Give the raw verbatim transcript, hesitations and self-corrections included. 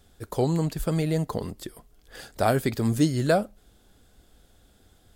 kom de till familjen Kontio. Där fick de vila